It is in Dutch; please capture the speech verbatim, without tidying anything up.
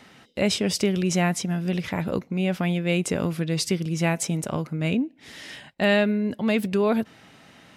Azure-sterilisatie, maar we willen graag ook meer van je weten over de sterilisatie in het algemeen. Um, om even door